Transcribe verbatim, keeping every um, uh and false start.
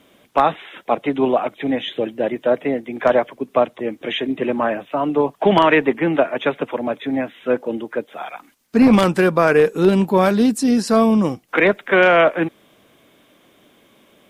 P A S, Partidul Acțiune și Solidaritate, din care a făcut parte președintele Maia Sandu, cum are de gând această formațiune să conducă țara? Prima întrebare, în coaliție sau nu? Cred că în